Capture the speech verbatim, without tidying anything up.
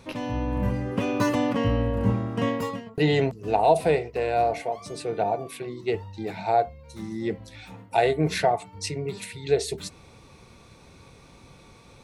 Die Larve der schwarzen Soldatenfliege, die hat die Eigenschaft, ziemlich viele Substanzen